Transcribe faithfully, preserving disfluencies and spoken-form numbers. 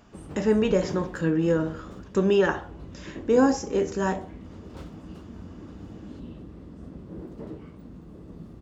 F and B there's no career to me lah, because it's like